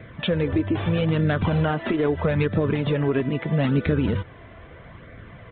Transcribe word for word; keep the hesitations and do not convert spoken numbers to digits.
Čelnik biti smijenjen nakon nasilja u kojem je povrijeđen urednik Dnevnika Vijesti.